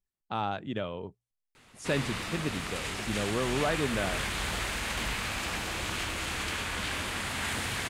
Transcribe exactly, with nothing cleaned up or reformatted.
uh, you know, sensitivity goes. You know, we're right in the